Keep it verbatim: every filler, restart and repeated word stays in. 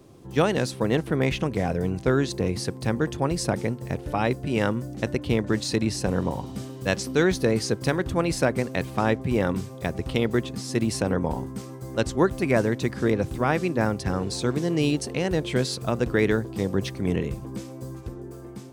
Join us for an informational gathering Thursday, September twenty-second at five p.m. at the Cambridge City Center Mall. That's Thursday, September twenty-second at five p.m. at the Cambridge City Center Mall. Let's work together to create a thriving downtown serving the needs and interests of the greater Cambridge community.